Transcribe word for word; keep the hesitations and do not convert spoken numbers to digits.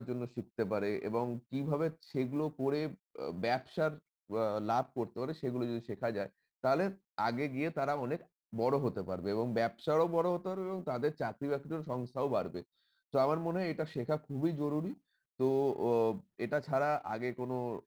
জন্য শিখতে পারে এবং কিভাবে সেগুলো করে আ ব্যবসার আ লাভ করতে পারে সেগুলো যদি শেখা যায়, তাহলে আগে গিয়ে তারা অনেক বড় হতে পারবে এবং ব্যবসারও বড় হতে পারবে এবং তাদের চাকরি-বাকরির সংস্থাও বাড়বে। তো আমার মনে হয় এটা শেখা খুবই জরুরি। তো ও এটা ছাড়া আগে কোনো